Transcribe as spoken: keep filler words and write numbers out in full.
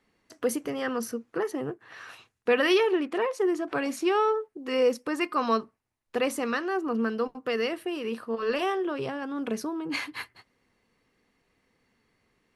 Pues sí teníamos su clase, ¿no? Pero de ella literal se desapareció. Después de como tres semanas nos mandó un P D F y dijo, léanlo y hagan un resumen.